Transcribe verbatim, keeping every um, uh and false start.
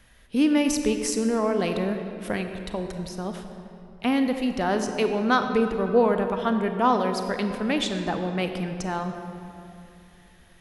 He may speak sooner or later, Frank told himself, and if he does, it will not be the reward of a hundred dollars for information that will make him tell.